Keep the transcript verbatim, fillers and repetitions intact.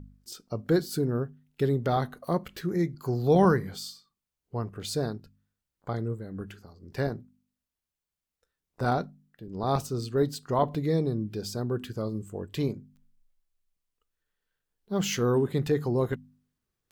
a bit sooner, getting back up to a glorious one percent by November two thousand ten. That didn't last as rates dropped again in December two thousand fourteen. Now sure, we can take a look at